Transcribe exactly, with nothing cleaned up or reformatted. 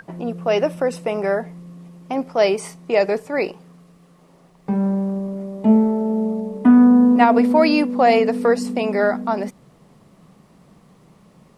and you play the first finger and place the other three. Now before you play the first finger on the